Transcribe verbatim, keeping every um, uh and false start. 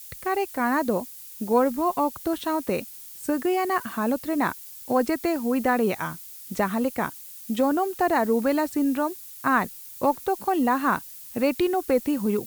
ᱮᱴᱠᱟᱨᱮ ᱠᱟᱬᱟ ᱫᱚ ᱜᱚᱨᱵᱷᱚ ᱚᱠᱛᱚ ᱥᱟᱣᱛᱮ ᱥᱟᱹᱜᱟᱹᱭᱟᱱᱟᱜ ᱦᱟᱞᱚᱛ ᱨᱮᱱᱟᱜ ᱚᱡᱮᱛᱮ ᱦᱩᱭ ᱫᱟᱲᱮᱭᱟᱜᱼᱟ, ᱡᱟᱦᱟᱸᱞᱮᱠᱟ ᱡᱚᱱᱚᱢ ᱛᱟᱨᱟ ᱨᱩᱵᱮᱞᱟ ᱥᱤᱱᱰᱨᱳᱢ ᱟᱨ ᱚᱠᱛᱚ ᱠᱷᱚᱱ ᱞᱟᱦᱟ ᱨᱮᱴᱤᱱᱳᱯᱮᱛᱷᱤ ᱦᱩᱭᱩᱜ ᱠᱟᱱᱟ ᱾